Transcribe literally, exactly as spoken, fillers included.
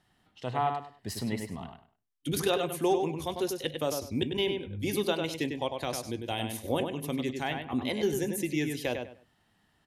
Stadtrat, bis zum nächsten Mal. Du bist gerade am Flow und konntest etwas mitnehmen. Wieso dann nicht den Podcast mit deinen Freunden und Familie teilen? Am Ende sind sie dir sicher